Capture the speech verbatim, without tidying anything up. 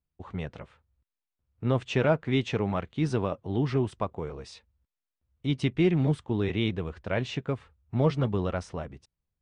метров. Но вчера к вечеру Маркизова лужа успокоилась. И теперь мускулы рейдовых тральщиков можно было расслабить.